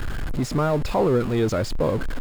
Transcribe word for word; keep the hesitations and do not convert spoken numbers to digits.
He smiled tolerantly as I spoke,